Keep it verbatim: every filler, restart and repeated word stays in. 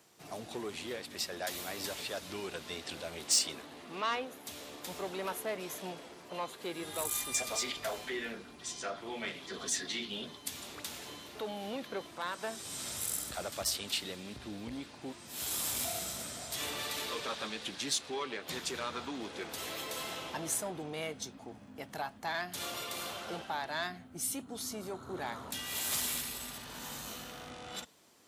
A oncologia é a especialidade mais desafiadora dentro da medicina. Mas um problema seríssimo com o nosso querido Dalcício. Essa paciente que está operando precisa do aumento do câncer de rim. Estou muito preocupada. Cada paciente ele é muito único. O tratamento de escolha, retirada do útero. A missão do médico é tratar, amparar e, se possível, curar.